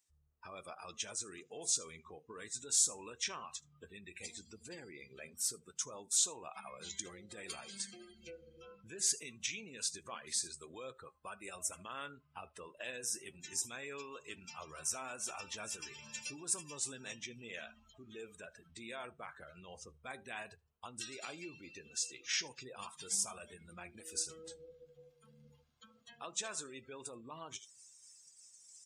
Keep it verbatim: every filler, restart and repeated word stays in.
However, Al-Jazari also incorporated a solar chart that indicated the varying lengths of the twelve solar hours during daylight. This ingenious device is the work of Badi al-Zaman Abdul-Ez ibn Ismail ibn al-Razaz al-Jazari, who was a Muslim engineer who lived at Diyarbakir north of Baghdad under the Ayyubi dynasty shortly after Saladin the Magnificent. Al-Jazari built a large